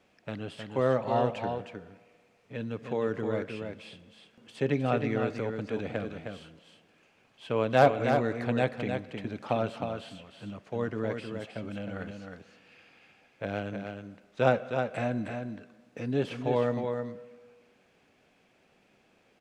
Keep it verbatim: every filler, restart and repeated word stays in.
and a square altar, altar in the four, in the four directions, directions, sitting on sitting the earth, on the open, earth to, the open to the heavens. So in that so way, that we're, way connecting we're connecting to the cosmos, cosmos in the four, in the directions, four directions, heaven and earth. And, earth. and, and that, that and, and in this in form, this form